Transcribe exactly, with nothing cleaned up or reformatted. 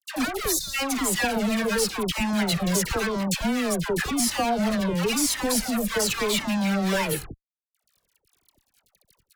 Scientists at the University of Cambridge have discovered materials that could solve one of the biggest sources of frustration in your life.